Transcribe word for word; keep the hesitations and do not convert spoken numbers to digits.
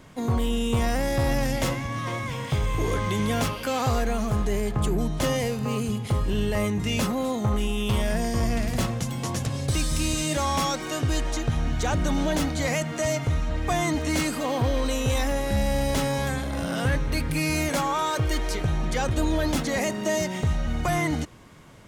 वड्डियां कारां दे झूटे भी लैंदी होनी है। टिकी रात बिच जद मंजे ते पैंदी होनी है। टिकी रात च जद मंजे ते